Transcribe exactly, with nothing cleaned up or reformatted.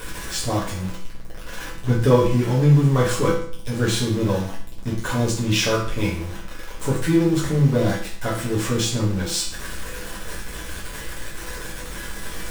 stalking. But though he only moved my foot ever so little, it caused me sharp pain, for feeling was coming back after the first numbness.